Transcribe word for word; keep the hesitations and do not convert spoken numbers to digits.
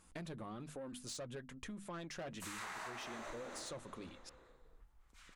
Antigone forms the subject of two fine tragedies of the Grecian poet Sophocles.